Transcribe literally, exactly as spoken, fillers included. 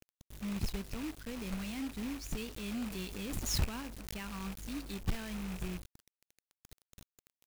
Nous souhaitons que les moyens du C N D S soient garantis et pérennisés.